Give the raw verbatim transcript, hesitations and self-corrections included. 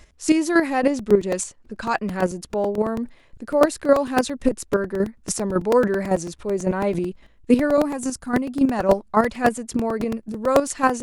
Caesar had his Brutus, the cotton has its bollworm, the chorus girl has her Pittsburgher, the summer boarder has his poison ivy, the hero has his Carnegie medal, art has its Morgan, the rose has